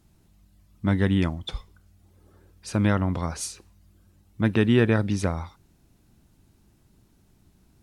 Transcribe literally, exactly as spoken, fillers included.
Magali entre. Sa mère l'embrasse. Magali a l'air bizarre.